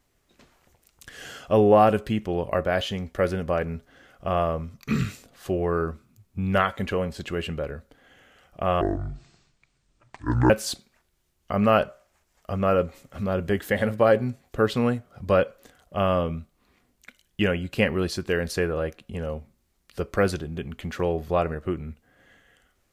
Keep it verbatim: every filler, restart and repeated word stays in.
A lot of people are bashing President Biden um, for not controlling the situation better. Um, that's I'm not I'm not a I'm not a big fan of Biden personally, but um, you know, you can't really sit there and say that, like, you know, the president didn't control Vladimir Putin.